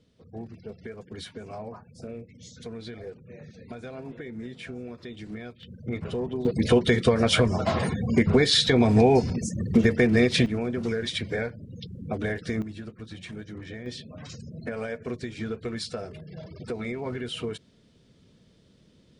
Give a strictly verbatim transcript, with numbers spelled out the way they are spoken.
pública pela Polícia Penal com tornozeleira, mas ela não permite um atendimento em todo, em todo o território nacional. E com esse sistema novo, independente de onde a mulher estiver, a mulher que tem medida protetiva de urgência, ela é protegida pelo Estado. Então, em o agressor